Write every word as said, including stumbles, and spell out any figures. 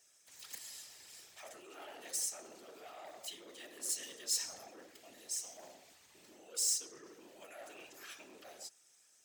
다른 알렉산더가 디오게네스에게 사람을 보내서 무엇을 원하든 한 가지